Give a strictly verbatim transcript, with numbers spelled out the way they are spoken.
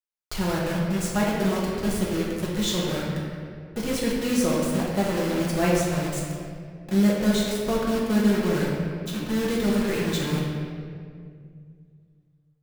However, in spite of the multiplicity of his official work, that his refusal sat heavily on his wife's heart, and that though she spoke no further word, she brooded over her injury.